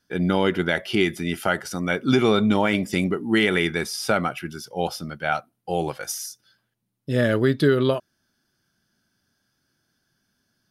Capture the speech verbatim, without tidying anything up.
annoyed with our kids and you focus on that little annoying thing, but really there's so much which is awesome about all of us. Yeah, we do a lot